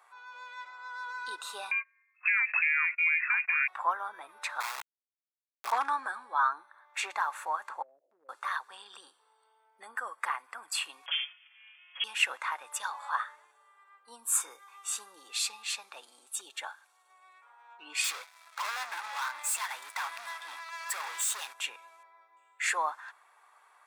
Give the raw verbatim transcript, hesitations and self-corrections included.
一天，婆罗门城，婆罗门王知道佛陀有大威力，能够感动群众，接受他的教化，因此心里深深地遗记着。于是婆罗门王下了一道命令作为限制，说